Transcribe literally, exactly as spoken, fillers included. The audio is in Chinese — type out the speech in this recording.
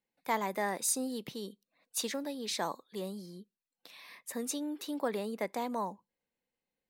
带来的新 E P， 其中的一首《涟漪》。曾经听过涟漪的 demo，